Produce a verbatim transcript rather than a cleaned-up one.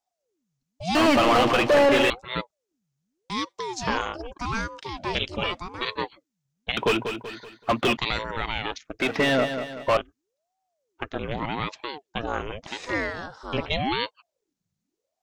परमाणु परीक्षण के लिए बिल्कुल हम उपस्थित हैं और लेकिन